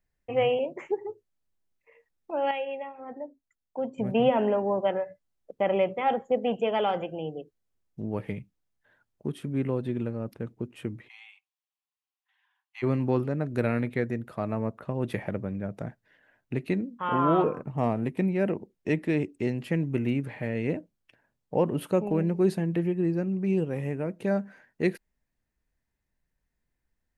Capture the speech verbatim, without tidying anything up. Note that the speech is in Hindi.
नहीं। वही ना, मतलब कुछ भी वही हम लोग वो कर कर लेते हैं और उसके पीछे का लॉजिक नहीं देखते। वही कुछ भी लॉजिक लगाते हैं, कुछ भी। इवन बोलते हैं ना, ग्रहण के दिन खाना मत खाओ, वो जहर बन जाता है। लेकिन वो, हाँ। हाँ लेकिन यार, एक एंशंट बिलीव है ये, और उसका कोई ना हम्म। कोई साइंटिफिक रीजन भी रहेगा क्या? एक